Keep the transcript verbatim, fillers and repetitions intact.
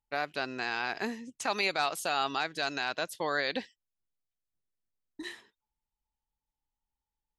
I've done that. Tell me about some. I've done that. That's horrid.